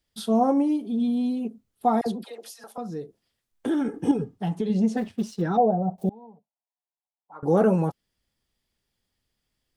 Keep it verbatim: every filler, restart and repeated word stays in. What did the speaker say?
consome e faz o que ele precisa fazer. A inteligência artificial, ela tem agora uma